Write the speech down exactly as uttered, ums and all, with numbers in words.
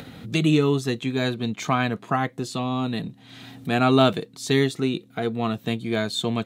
videos that you guys have been trying to practice on, and man, I love it. Seriously, I want to thank you guys so much